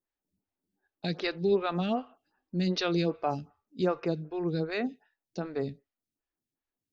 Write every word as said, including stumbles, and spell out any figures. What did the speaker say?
A qui et vulga mal, menja-li el pa, i al que et vulga bé, també.